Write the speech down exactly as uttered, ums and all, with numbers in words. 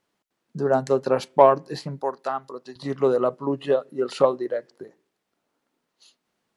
Durant el transport és important protegir-lo de la pluja i el sol directe.